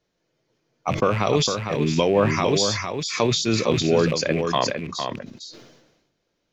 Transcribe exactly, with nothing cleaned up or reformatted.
Upper House, upper house and lower house, lower house, houses of lords and, and commons.